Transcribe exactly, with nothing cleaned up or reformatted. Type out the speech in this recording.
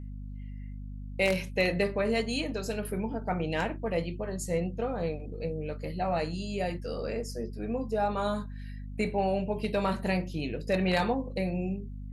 Este, después de allí, entonces nos fuimos a caminar por allí, por el centro, en, en lo que es la bahía y todo eso, y estuvimos ya más, tipo, un poquito más tranquilos. Terminamos en